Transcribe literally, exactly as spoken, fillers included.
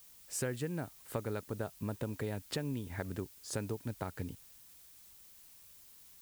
ꯁꯔꯖꯟꯅ ꯐꯒꯠꯂꯛꯄꯗ ꯃꯇꯝ ꯀꯌꯥ ꯆꯪꯅꯤ ꯍꯥꯏꯕꯗꯨ ꯁꯟꯗꯣꯛꯅ ꯇꯥꯛꯀꯅꯤ꯫